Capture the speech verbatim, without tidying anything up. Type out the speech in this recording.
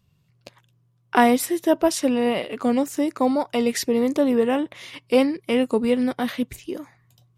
A esta etapa se le conoce como el "experimento liberal" en el gobierno egipcio.